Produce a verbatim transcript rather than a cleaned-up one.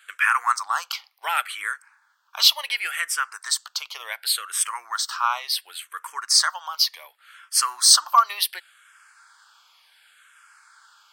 and Padawans alike, Rob here. I just want to give you a heads up that this particular episode of Star Wars Ties was recorded several months ago, so some of our news bit...